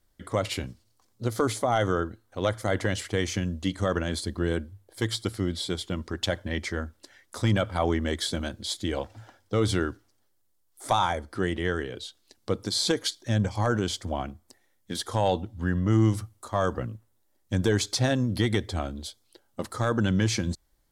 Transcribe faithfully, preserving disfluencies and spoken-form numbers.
Good question. The first five are electrify transportation, decarbonize the grid, fix the food system, protect nature, clean up how we make cement and steel. Those are five great areas. But the sixth and hardest one is called remove carbon. And there's ten gigatons of carbon emissions